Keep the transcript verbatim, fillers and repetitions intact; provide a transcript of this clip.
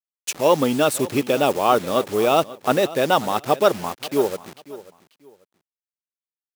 છ મહિના સુધી તેના વાળ ન ધોયા અને તેના માથા પર માખીઓ હતી.